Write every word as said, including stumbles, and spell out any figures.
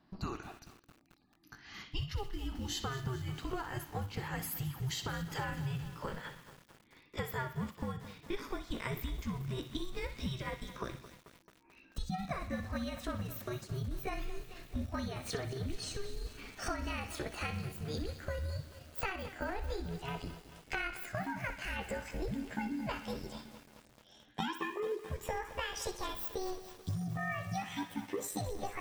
دورم. این جمله هوشمندانه تو رو از آنچه هستی هوشمندتر نمی‌کند. تصور کن بخواهی از این جمله عیناً پیروی کنی. دیگر دندانهایت را مسواک نمی‌زنی، موهایت را نمی‌شویی، خانه‌ات را تمیز نمی‌کنی، سر کار نمی‌روی، قبض‌ها را هم پرداخت نمی‌کنی و غیره. در زمان کوتاه ورشکسته، بیمار یا حتی پشت میوه‌های